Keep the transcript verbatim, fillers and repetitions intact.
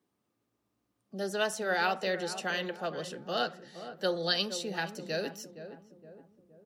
Those of us who are out there just trying to publish a book, the lengths you have to go to